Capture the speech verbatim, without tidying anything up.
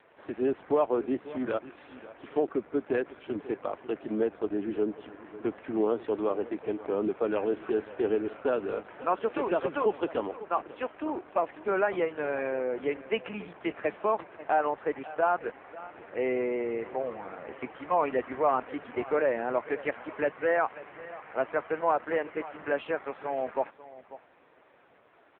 C'est des espoirs déçus là, qui font que peut-être, je ne sais pas, faudrait-il mettre des juges un petit peu plus loin si on doit arrêter quelqu'un, ne pas leur laisser espérer le stade. Non, surtout, ça arrive trop fréquemment. Non, surtout parce que là, il y a une, il y a une déclivité très forte à l'entrée du stade. Et bon, effectivement, il a dû voir un pied qui décollait, hein, alors que Kirsti Platzer va certainement appeler Anne-Christine Blachère sur son porte.